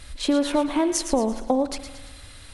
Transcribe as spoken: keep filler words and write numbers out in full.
She was from henceforth altogether